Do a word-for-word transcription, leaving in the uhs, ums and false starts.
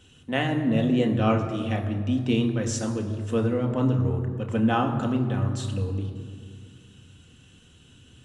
Nan, Nellie, and Dorothy had been detained by somebody further up on the road but were now coming down slowly.